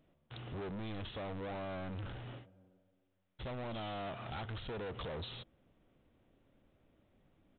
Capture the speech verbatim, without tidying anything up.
we're meeting someone, someone uh, I consider close.